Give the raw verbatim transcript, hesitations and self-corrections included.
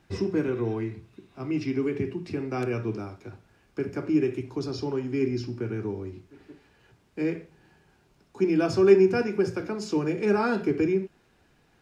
Supereroi. Amici, dovete tutti andare ad Odaka per capire che cosa sono i veri supereroi. E quindi la solennità di questa canzone era anche per il